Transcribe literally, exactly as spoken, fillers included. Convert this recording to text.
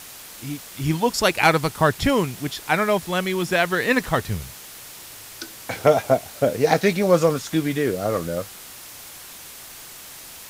he he looks like out of a cartoon, which I don't know if Lemmy was ever in a cartoon. Yeah, I think he was on the Scooby-Doo. I don't know.